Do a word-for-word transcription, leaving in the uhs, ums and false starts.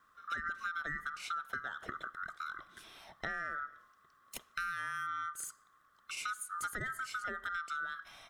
And she's, she's, she's open to doing